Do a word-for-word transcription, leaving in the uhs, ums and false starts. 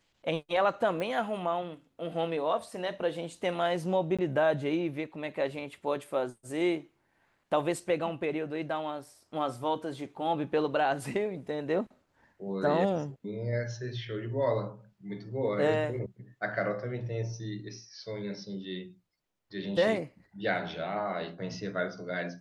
em ela também arrumar um, um home office, né, para a gente ter mais mobilidade aí, ver como é que a gente pode fazer. Talvez pegar um período aí, dar umas, umas voltas de Kombi pelo Brasil, entendeu? Foi Então, assim, ia ser show de bola. Muito boa. Eu é, tenho- a Carol também tem esse, esse sonho assim de, de a gente tem. viajar e conhecer vários lugares.